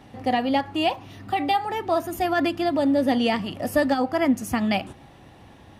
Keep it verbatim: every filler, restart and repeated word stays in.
करावी लागतेय. खड्ड्यामुळे बस सेवा देखील बंद झाली आहे असं गावकऱ्यांचं सांगणं आहे.